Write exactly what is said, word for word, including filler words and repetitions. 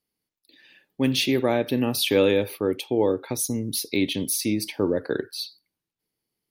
When she arrived in Australia for a tour, customs agents seized her records.